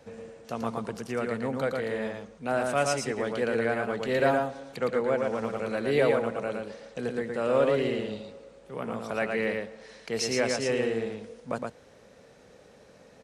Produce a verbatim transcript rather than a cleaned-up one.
Está más competitiva que nunca, que nada es fácil, que cualquiera le gana a cualquiera. Creo que bueno, bueno para la liga, bueno para el espectador y, y bueno, ojalá que, que siga así.